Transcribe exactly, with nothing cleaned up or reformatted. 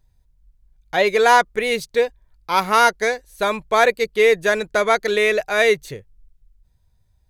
अगिला पृष्ठ अहाँक सम्पर्क के जनतबक लेल अछि।